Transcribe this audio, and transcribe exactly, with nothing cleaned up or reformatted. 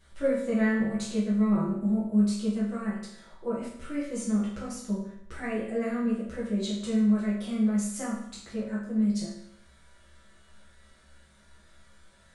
prove that I am altogether wrong or altogether right, or if proof is not possible, pray allow me the privilege of doing what I can myself to clear up the matter.